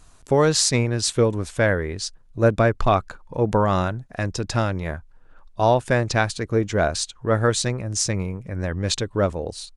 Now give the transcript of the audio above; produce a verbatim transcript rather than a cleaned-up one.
Forest scene is filled with fairies, led by Puck, Oberon, and Titania, all fantastically dressed, rehearsing and singing in their mystic revels.